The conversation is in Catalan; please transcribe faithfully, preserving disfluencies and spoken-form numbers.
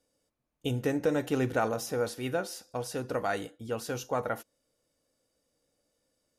Intenten equilibrar les seves vides, el seu treball i els seus quatre fills.